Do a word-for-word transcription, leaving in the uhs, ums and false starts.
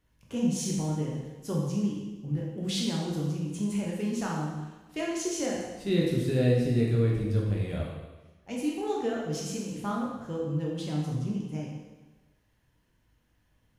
干细胞的总经理，我们的吴世阳吴总经理精彩的分享，非常谢谢。谢谢主持人，谢谢各位听众朋友。I C 部落格，我是谢美芳，和我们的吴世阳总经理在